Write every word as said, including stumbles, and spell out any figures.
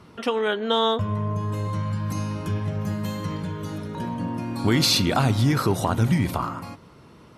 成人呢？唯喜爱耶和华的律法，